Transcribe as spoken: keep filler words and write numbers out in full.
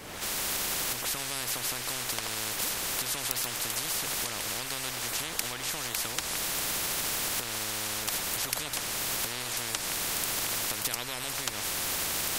Donc cent vingt et cent cinquante, euh, deux cent soixante-dix, voilà, on rentre dans notre budget, on va lui changer ça. Euh, je compte, et je, pas me faire avoir non plus. Hein.